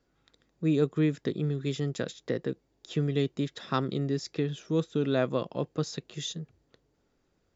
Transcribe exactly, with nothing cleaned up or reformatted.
we agree with the immigration judge that the cumulative harm in this case rose to the level of persecution